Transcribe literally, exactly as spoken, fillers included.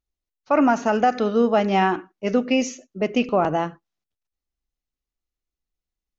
Formaz aldatu du baina, edukiz, betikoa da.